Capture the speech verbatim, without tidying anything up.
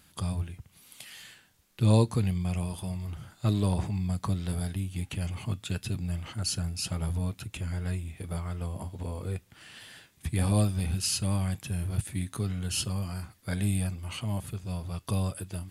قولی. دعا کنیم برای آقامون. اللهم کل ولیک الحجة ابن الحسن صلواتک علیه و علی آبائه فی هذه الساعة و فی کل ساعة ولیا و حافظا و قائدا